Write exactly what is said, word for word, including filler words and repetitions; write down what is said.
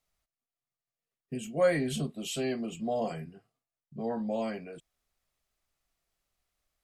His way isn't the same as mine, nor mine as